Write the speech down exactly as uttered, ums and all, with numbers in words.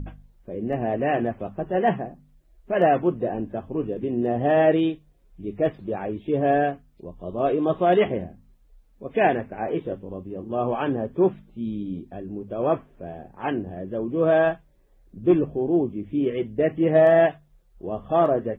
فإنها لا نفقة لها، فلا بد أن تخرج بالنهار لكسب عيشها وقضاء مصالحها. وكانت عائشة رضي الله عنها تفتي المتوفى عنها زوجها بالخروج في عدتها، وخرجت